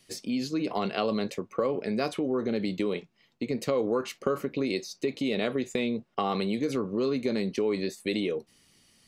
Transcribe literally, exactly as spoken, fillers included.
easily on Elementor Pro, and that's what we're going to be doing. You can tell it works perfectly, it's sticky and everything, um, and you guys are really going to enjoy this video.